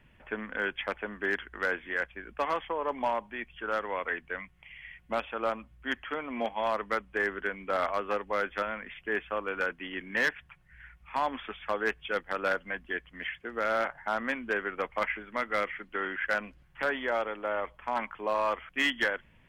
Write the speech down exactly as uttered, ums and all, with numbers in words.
çətin bir vəziyyət idi. Daha sonra maddi itkilər var idi. Məsələn, bütün müharibə devrində Azərbaycanın istehsal elədiyi neft hamısı Sovet cəbhələrinə getmişdi və həmin devirdə faşizmə qarşı döyüşən təyyarələr, tanklar, digər